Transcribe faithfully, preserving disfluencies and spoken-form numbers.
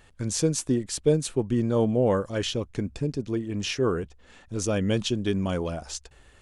And since the expense will be no more, I shall contentedly insure it, as I mentioned in my last.